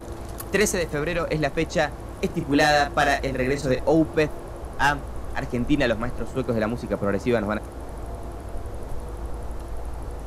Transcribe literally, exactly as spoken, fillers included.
trece de febrero es la fecha estipulada para el regreso de Opeth a Argentina. Los maestros suecos de la música progresiva nos van a